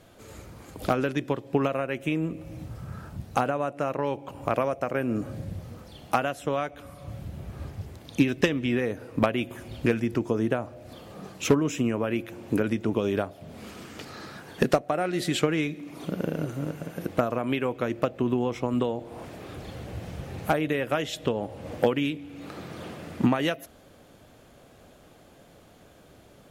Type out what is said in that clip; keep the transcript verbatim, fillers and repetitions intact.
Alderdi Popularrarekin arabatarrok, arabatarren arazoak irten bide barik geldituko dira, soluzio barik geldituko dira. Eta paralisis hori, eta Ramirok aipatu du oso ondo, aire gaizto hori maiatz